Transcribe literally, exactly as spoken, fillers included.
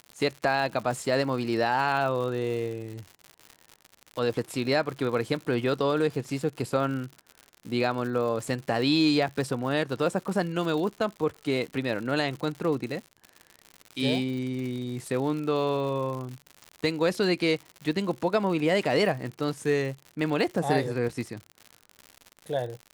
cierta capacidad de movilidad o de o de flexibilidad, porque por ejemplo yo todos los ejercicios que son, digámoslo, sentadillas, peso muerto, todas esas cosas no me gustan porque primero no las encuentro útiles y ¿qué? Segundo, tengo eso de que yo tengo poca movilidad de cadera, entonces me molesta hacer ah, esos ejercicios. Claro.